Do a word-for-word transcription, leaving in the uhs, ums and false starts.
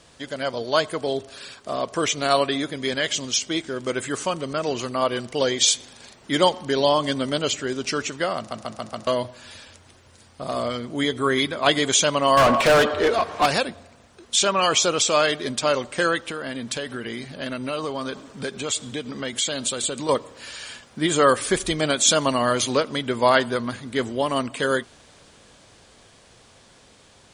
You can have a likable uh, personality. You can be an excellent speaker, but if your fundamentals are not in place, you don't belong in the ministry of the Church of God. So uh, we agreed. I gave a seminar on character. I had a seminar set aside entitled Character and Integrity, and another one that, that just didn't make sense. I said, look, these are fifty-minute seminars. Let me divide them, give one on character.